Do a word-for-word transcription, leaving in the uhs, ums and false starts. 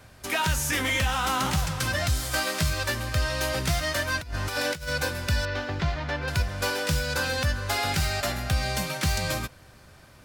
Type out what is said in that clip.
Сім'я.